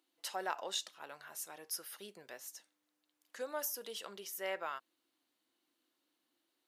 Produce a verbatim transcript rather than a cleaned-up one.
tolle Ausstrahlung hast, weil du zufrieden bist? Kümmerst du dich um dich selber?